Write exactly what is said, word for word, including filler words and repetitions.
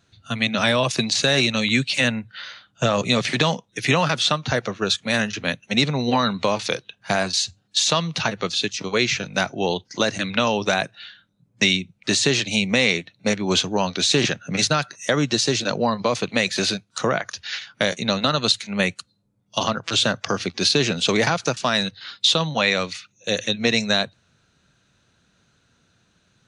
I mean, I often say, you know, you can, uh, you know, if you don't, if you don't have some type of risk management, I mean, even Warren Buffett has some type of situation that will let him know that the decision he made maybe was a wrong decision. I mean, it's not every decision that Warren Buffett makes isn't correct. Uh, you know, none of us can make one hundred percent perfect decisions. So you have to find some way of uh, admitting that